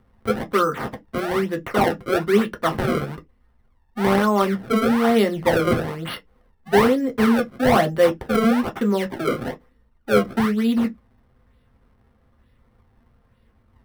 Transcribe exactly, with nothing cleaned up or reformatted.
Dispersed and leave a trap or bleak behind. Now on hidden land they range. Then in the flood they plunge to multitude. As we read